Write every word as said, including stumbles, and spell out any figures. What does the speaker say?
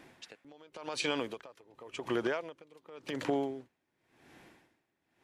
Momentan mașina nu e dotată cu cauciucurile de iarnă pentru că timpul